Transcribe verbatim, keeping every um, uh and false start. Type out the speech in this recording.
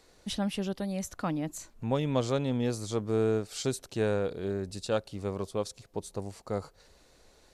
Myślałam się, że to nie jest koniec. Moim marzeniem jest, żeby wszystkie dzieciaki we wrocławskich podstawówkach